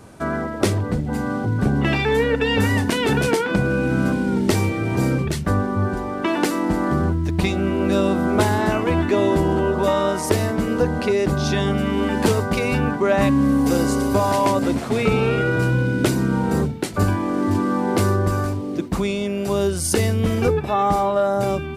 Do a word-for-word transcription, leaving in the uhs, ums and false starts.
The king of Marigold was in the kitchen cooking breakfast for the queen. The queen was in the parlor